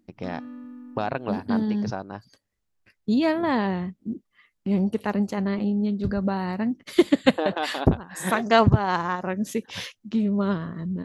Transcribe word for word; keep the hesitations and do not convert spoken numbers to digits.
kayak bareng lah nanti ke Mm-mm. sana. Iyalah, yang kita rencanainnya juga bareng. Masa gak bareng sih? Gimana?